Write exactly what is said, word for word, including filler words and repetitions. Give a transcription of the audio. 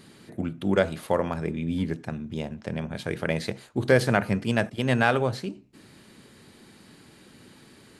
culturas y formas de vivir también tenemos esa diferencia. ¿Ustedes en Argentina tienen algo así?